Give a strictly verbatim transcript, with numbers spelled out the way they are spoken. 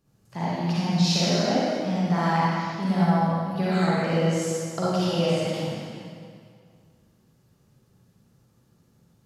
that you can share with, and that, you know, your heart is okay as it can.